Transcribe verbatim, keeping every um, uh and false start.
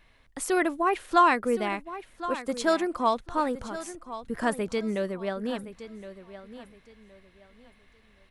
A sort of white flower grew there, which the children called polypods, because they didn't know the real name.